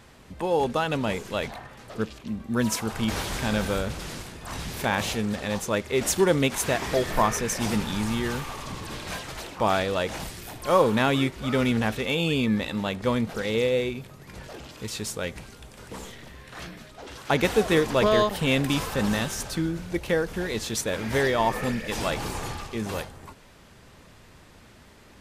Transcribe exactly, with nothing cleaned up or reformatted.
bull, dynamite, like, re rinse, repeat kind of a fashion, and it's like, it sort of makes that whole process even easier by, like, oh, now you, you don't even have to aim, and, like, going for A A, it's just, like, I get that there, like, well, there can be finesse to the character, it's just that very often it, like, is, like,